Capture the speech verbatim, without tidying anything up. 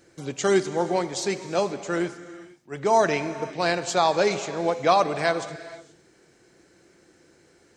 the truth, and we're going to seek to know the truth regarding the plan of salvation, or what God would have us to do.